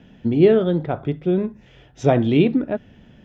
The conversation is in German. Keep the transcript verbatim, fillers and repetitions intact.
mehreren Kapiteln sein Leben erzählt